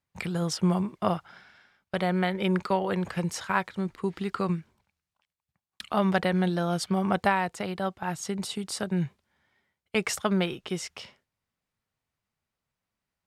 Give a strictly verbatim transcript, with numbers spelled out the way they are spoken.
kan lade som om, og hvordan man indgår en kontrakt med publikum, om hvordan man lader som om, og der er teateret bare sindssygt sådan ekstra magisk.